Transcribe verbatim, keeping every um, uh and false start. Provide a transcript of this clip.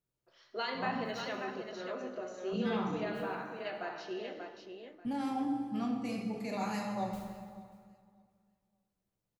Lá em Barreiras tinha muito trânsito assim, ou em Cuiabá? Não, Cuiabá tinha? não, não tem, porque lá é um